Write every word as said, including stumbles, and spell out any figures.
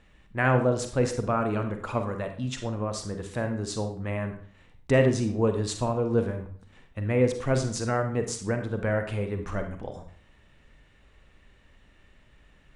Now let us place the body under cover, that each one of us may defend this old man, dead as he would his father living, and may his presence in our midst render the barricade impregnable.